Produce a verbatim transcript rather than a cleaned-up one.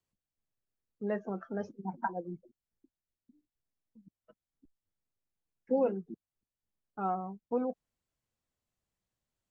لسه ما دخلناش في المرحلة دي. فول. اه فول.